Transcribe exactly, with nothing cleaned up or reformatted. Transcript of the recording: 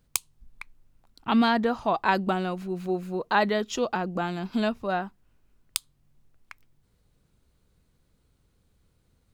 Ame aɖe xɔ agbalẽ vovovo aɖe tso agbalẽxlẽƒea.